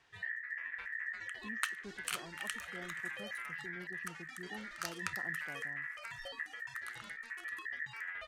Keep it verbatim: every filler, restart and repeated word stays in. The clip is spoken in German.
Dies führte zu einem offiziellen Protest der chinesischen Regierung bei den Veranstaltern.